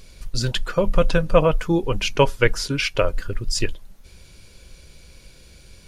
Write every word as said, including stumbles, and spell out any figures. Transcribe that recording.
sind Körpertemperatur und Stoffwechsel stark reduziert.